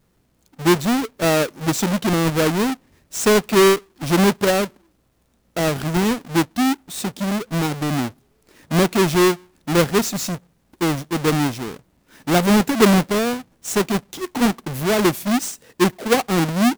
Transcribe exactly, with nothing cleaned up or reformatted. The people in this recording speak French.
de Dieu, euh, de celui qui m'a envoyé, c'est que je ne perds euh, rien de tout ce qu'il m'a donné, mais que je le ressuscite au, au dernier jour. La volonté de mon Père, c'est que quiconque voit le Fils et croit en lui